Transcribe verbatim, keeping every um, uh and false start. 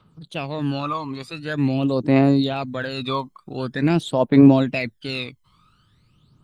चाहो मॉल हो, जैसे जब मॉल होते हैं या बड़े जो वो होते हैं ना शॉपिंग मॉल टाइप के,